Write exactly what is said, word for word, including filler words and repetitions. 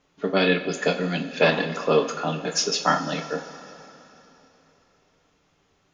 Provided with government-fed and clothed convicts as farm labor.